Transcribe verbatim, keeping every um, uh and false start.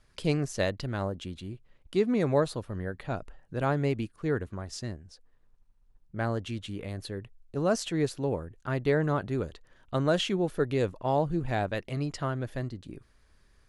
King said to Malagigi, "Give me a morsel from your cup, that I may be cleared of my sins." Malagigi answered, "Illustrious lord, I dare not do it, unless you will forgive all who have at any time offended you."